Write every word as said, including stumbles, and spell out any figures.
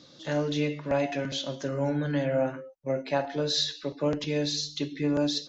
Elegiac writers of the Roman era were Catullus, Propertius, Tibullus,